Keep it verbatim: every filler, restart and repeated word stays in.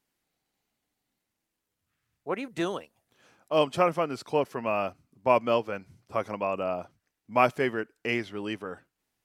What are you doing? Oh, I'm trying to find this quote from uh, Bob Melvin talking about uh, my favorite A's reliever.